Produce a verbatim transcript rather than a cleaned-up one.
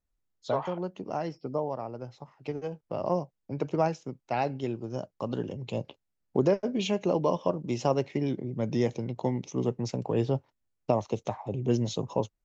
فانت صح. والله بتبقى عايز تدور على ده، صح كده؟ فاه انت بتبقى عايز تتعجل بده قدر الامكان، وده بشكل او باخر بيساعدك في الماديات، ان يكون فلوسك مثلا كويسه، تعرف تفتح البيزنس الخاص